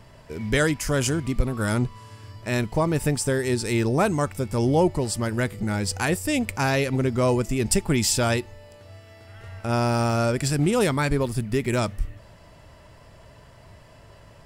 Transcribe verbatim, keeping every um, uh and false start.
buried treasure deep underground, and Kwame thinks there is a landmark that the locals might recognize. I think I am going to go with the antiquities site, uh, because Amelia might be able to dig it up.